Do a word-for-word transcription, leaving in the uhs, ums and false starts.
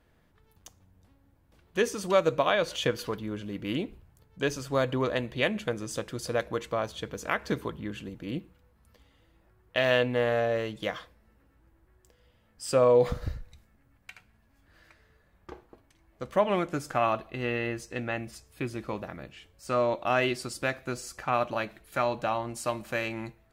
This is where the BIOS chips would usually be. This is where dual N P N transistor to select which BIOS chip is active would usually be. And uh, yeah. So the problem with this card is immense physical damage. So I suspect this card like fell down something